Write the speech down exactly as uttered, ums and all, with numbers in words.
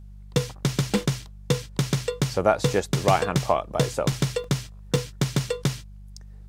So that's just the right hand part by itself.